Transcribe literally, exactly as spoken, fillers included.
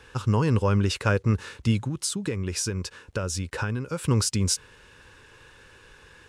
nach neuen Räumlichkeiten, die gut zugänglich sind, da sie keinen Öffnungsdienst